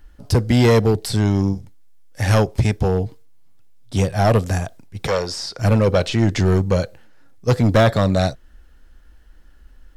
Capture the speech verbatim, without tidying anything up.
to be able to help people get out of that. Because I don't know about you, Drew, but looking back on that,